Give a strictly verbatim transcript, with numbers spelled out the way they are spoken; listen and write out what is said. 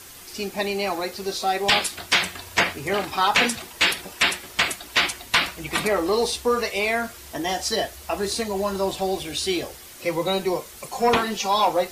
sixteen penny nail right to the sidewall. You hear them popping, and you can hear a little spurt of air, and that's it. Every single one of those holes are sealed. Okay, we're going to do a, a quarter inch awl right